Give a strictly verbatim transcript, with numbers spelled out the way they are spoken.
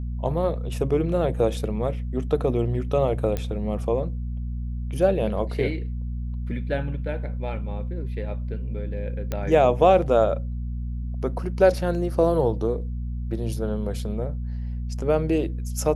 Ama işte bölümden arkadaşlarım var. Yurtta kalıyorum, yurttan arkadaşlarım var falan. Güzel yani, akıyor. Şey, kulüpler mulüpler var mı abi? Şey yaptın böyle, e, dahil Ya var oldun. da bak, kulüpler şenliği falan oldu birinci dönemin başında. İşte ben bir